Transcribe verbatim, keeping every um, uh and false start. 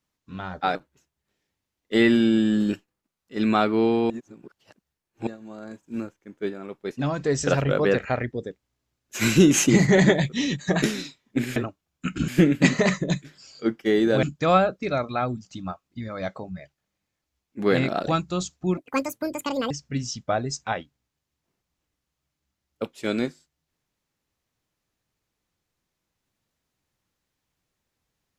Mago. Ah, el, el mago. Ay, esa mujer se llama- No, es que entonces ya no lo puedo decir. No, entonces es Espera, Harry espera, Potter, ver. Harry Potter. Sí, sí. Bueno, Ok, bueno, dale. te voy a tirar la última y me voy a comer. Bueno, Eh, dale. ¿cuántos puntos ¿Cuántos puntos cardinales principales hay? Opciones.